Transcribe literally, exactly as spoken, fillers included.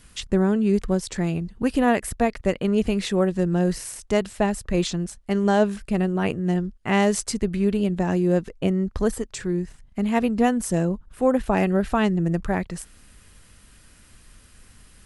their own youth was trained. We cannot expect that anything short of the most steadfast patience and love can enlighten them as to the beauty and value of implicit truth, and having done so, fortify and refine them in the practice.